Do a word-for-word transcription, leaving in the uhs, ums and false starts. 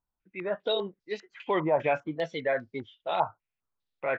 Se tiver tão. Se a gente for viajar assim nessa idade que a gente está, para